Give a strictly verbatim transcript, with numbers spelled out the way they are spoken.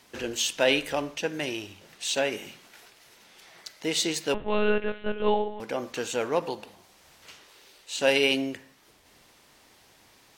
And spake unto me, saying, This is the word of the Lord unto Zerubbabel, saying,